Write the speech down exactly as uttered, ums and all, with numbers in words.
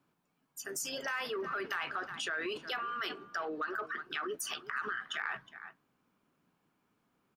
陳師奶要去大角咀欽明道搵個朋友一齊打麻雀